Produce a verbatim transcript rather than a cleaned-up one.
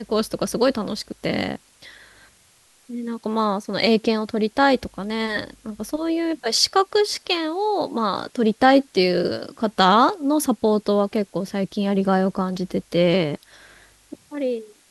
コースとかすごい楽しくて、ね、なんかまあ、その英検を取りたいとかね、なんかそういうやっぱり資格試験をまあ取りたいっていう方のサポートは結構最近やりがいを感じてて、やっぱり